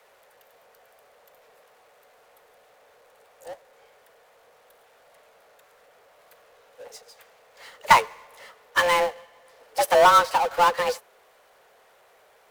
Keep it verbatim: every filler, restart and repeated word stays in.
Okay, and then just the last little quirk.